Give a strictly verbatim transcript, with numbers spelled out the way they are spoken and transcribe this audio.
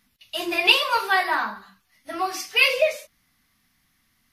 In the name of Allah, the most gracious,